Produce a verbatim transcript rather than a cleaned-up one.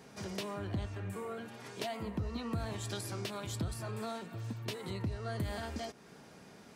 Это боль, это боль. Я не понимаю, что со мной, что со мной. Люди говорят,